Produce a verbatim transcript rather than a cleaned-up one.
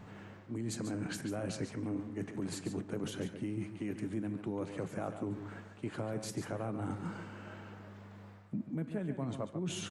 Μίλησα με στη Λάρισα και με, για την πολιτιστική πρωτεύουσα εκεί και για τη δύναμη του αρχαίου θεάτρου και είχα έτσι τη χαρά να... Με πιάει λοιπόν ένας παππούς